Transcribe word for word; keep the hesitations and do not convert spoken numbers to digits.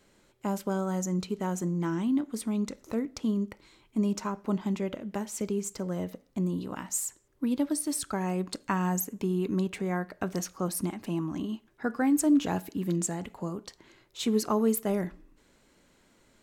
as well as in two thousand nine, it was ranked thirteenth in the top one hundred best cities to live in the U S. Rita was described as the matriarch of this close-knit family. Her grandson Jeff even said, quote, "She was always there."